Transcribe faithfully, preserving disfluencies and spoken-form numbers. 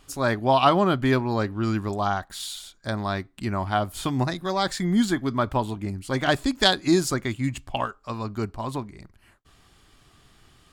it's like, well, I want to be able to like really relax and like, you know, have some like relaxing music with my puzzle games. Like, I think that is like a huge part of a good puzzle game.